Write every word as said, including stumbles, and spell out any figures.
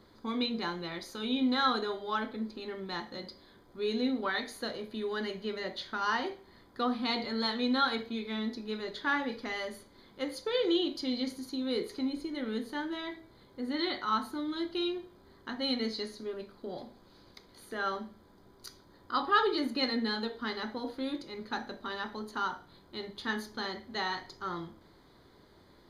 forming down there. So you know the water container method really works. So if you want to give it a try, go ahead and let me know if you're going to give it a try, because it's pretty neat to just to see roots. Can you see the roots down there? Isn't it awesome looking? I think it is just really cool. So I'll probably just get another pineapple fruit and cut the pineapple top and transplant that um,